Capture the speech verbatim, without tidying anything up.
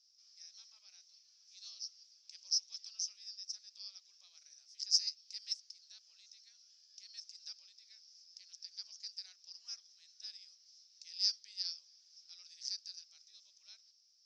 y además más barato. Y dos, que por supuesto no se olviden de echarle toda la culpa a Barreda. Fíjese qué mezquindad política, qué mezquindad política que nos tengamos que enterar por un argumentario que le han pillado a los dirigentes del Partido Popular.